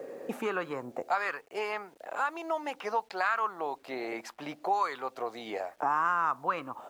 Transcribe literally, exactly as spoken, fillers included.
y fiel oyente. A ver, eh, a mí no me quedó claro lo que explicó el otro día. Ah, bueno,